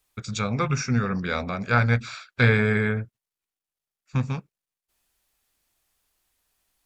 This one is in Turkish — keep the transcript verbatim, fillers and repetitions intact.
Açacağını da düşünüyorum bir yandan. Yani, eee Hı hı.